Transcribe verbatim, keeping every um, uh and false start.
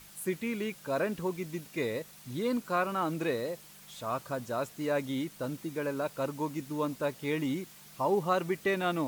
ಸಿಟಿಲಿ ಕರೆಂಟ್ ಹೋಗಿದ್ದಿದ್ಕೆ ಏನ್ ಕಾರಣ ಅಂದ್ರೆ ಶಾಖ ಜಾಸ್ತಿಯಾಗಿ ತಂತಿಗಳೆಲ್ಲ ಕರ್ಗೋಗಿದ್ವು ಅಂತ ಕೇಳಿ ಹೌಹಾರ್ಬಿಟ್ಟೆ ನಾನು.